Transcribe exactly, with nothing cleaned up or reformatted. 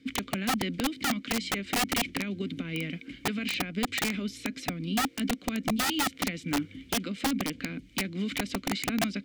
czekolady był w tym okresie Friedrich Braugott-Bayer. Do Warszawy przyjechał z Saksonii, a dokładniej z Drezna. Jego fabryka, jak wówczas określano